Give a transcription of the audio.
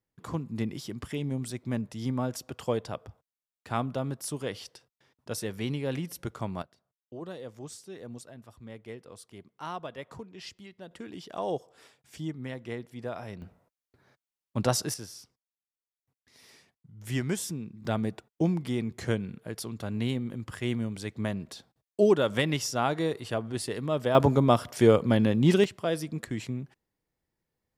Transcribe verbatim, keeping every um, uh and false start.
Kunden, den ich im Premium-Segment jemals betreut habe, kam damit zurecht, dass er weniger Leads bekommen hat. Oder er wusste, er muss einfach mehr Geld ausgeben. Aber der Kunde spielt natürlich auch viel mehr Geld wieder ein. Und das ist es. Wir müssen damit umgehen können als Unternehmen im Premium-Segment. Oder wenn ich sage, ich habe bisher immer Werbung gemacht für meine niedrigpreisigen Küchen,